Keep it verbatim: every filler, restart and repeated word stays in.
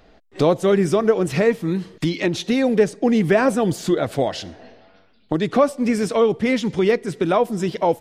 Dort soll die Sonde uns helfen, die Entstehung des Universums zu erforschen. Und die Kosten dieses europäischen Projektes belaufen sich auf